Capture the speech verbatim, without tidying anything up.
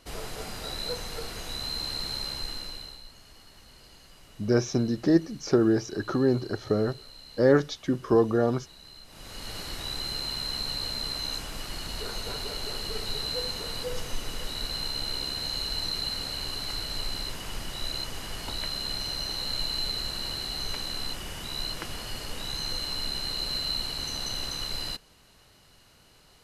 The syndicated series A Current Affair aired two programs